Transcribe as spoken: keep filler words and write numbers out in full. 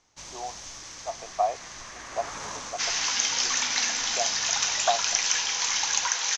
nach den beiden, ganz nach der